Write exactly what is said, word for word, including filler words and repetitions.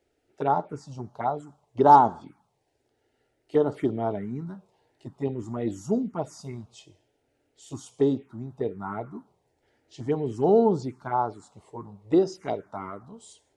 Trata-se de um caso grave. Quero afirmar ainda que temos mais um paciente suspeito internado, tivemos onze casos que foram descartados,